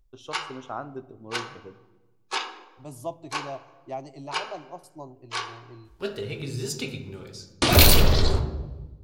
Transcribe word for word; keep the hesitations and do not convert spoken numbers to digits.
الشخص مش عند التكنولوجيا كده. بالظبط كده، يعني اللي عمل اصلا ال What the heck is this ticking noise?